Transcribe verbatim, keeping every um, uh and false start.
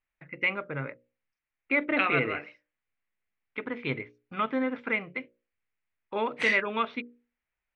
las que tengo, pero a ver. ¿Qué prefieres? A ver, vale. ¿Qué prefieres? ¿No tener frente o tener un hocico